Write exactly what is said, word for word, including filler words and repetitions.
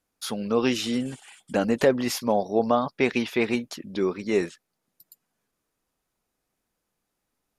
son origine d'un établissement romain périphérique de Riez.